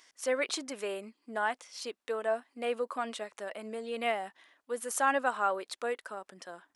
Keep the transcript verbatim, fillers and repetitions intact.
Sir Richard Devine, knight, shipbuilder, naval contractor and millionaire, was the son of a Harwich boat carpenter.